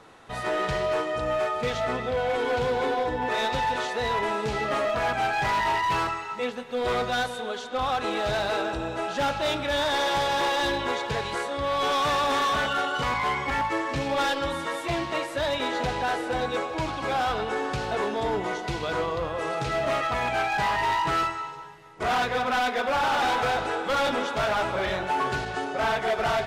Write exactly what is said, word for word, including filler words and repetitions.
Desde que mudou, ele cresceu. Desde toda a sua história já tem grandes tradições. No ano sessenta e seis, na Taça de Portugal, arrumou os tubarões. Braga, Braga, Braga, vamos para a frente. Braga, Braga,